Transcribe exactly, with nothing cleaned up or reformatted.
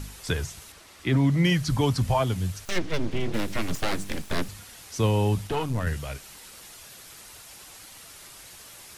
says. It would need to go to Parliament. Indeed, they're trying to sidestep that. So don't worry about it.